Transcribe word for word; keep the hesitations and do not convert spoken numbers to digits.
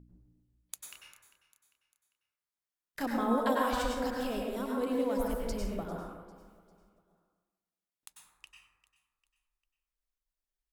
Kamau agashoka Kenya mweri wa Septemba.